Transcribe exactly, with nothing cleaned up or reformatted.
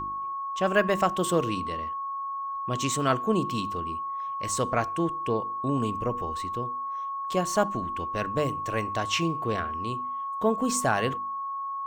ci avrebbe fatto sorridere, ma ci sono alcuni titoli, e soprattutto uno in proposito, che ha saputo per ben trentacinque anni conquistare il